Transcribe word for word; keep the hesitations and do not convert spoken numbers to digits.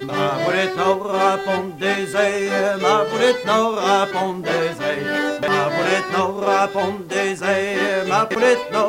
Ma poulette n'aura pondre des œufs, ma poulette n'aura pondre des œufs, ma poulette n'aura pondre des œufs, ma poulette n'aura